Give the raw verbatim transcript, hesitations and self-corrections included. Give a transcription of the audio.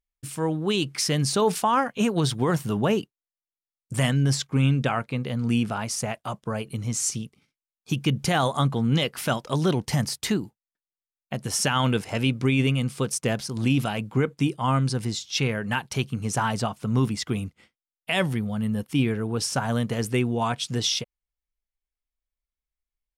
for weeks, and so far it was worth the wait. Then the screen darkened and Levi sat upright in his seat. He could tell Uncle Nick felt a little tense too. At the sound of heavy breathing and footsteps, Levi gripped the arms of his chair, not taking his eyes off the movie screen. Everyone in the theater was silent as they watched the shadow